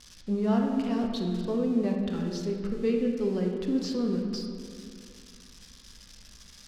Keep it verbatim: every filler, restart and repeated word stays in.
In yachting caps and flowing neckties, they pervaded the lake to its limits.